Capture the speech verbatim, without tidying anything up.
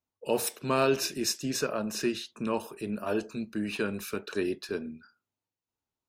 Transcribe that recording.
Oftmals ist diese Ansicht noch in alten Büchern vertreten.